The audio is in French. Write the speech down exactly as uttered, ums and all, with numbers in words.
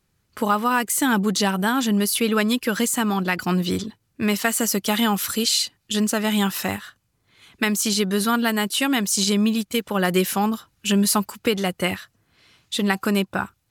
Pour avoir accès à un bout de jardin, je ne me suis éloignée que récemment de la grande ville. Mais face à ce carré en friche, je ne savais rien faire. Même si j'ai besoin de la nature, même si j'ai milité pour la défendre, je me sens coupée de la terre. Je ne la connais pas.